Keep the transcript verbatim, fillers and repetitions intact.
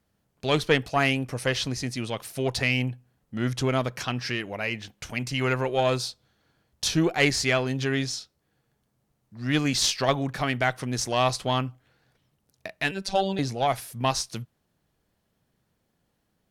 Bloke's been playing professionally since he was like fourteen. Moved to another country at what age? twenty, whatever it was. Two A C L injuries. Really struggled coming back from this last one. And the toll on his life must have